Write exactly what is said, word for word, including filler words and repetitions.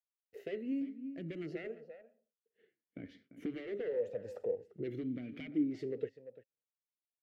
Φεύγει Εμπεναζάρ. Φοβερό το στατιστικό. Με εβδομήντα κάτι συμμετοχή.